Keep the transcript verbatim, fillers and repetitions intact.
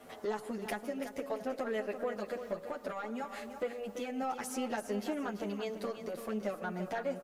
La adjudicación de este contrato, les recuerdo que es por cuatro años, permitiendo así la atención y mantenimiento de fuentes ornamentales